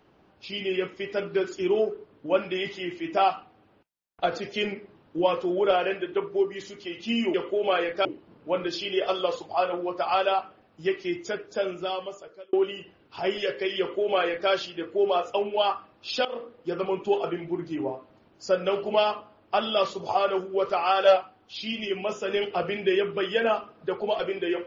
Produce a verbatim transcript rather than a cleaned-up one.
shine ya fitar da tsiro wanda yake fita a cikin wato wuraren da dabbobi suke kiyo ya koma ya ka wanda shine Allah subhanahu wata'ala yake caccanza masa kaloli har ya kai ya koma ya tashi da koma tsanwa shar ya zamanto abin burgewa. Sannan kuma Allah subhanahu wata'ala shine masanin abin da ya bayyana da kuma abin da ya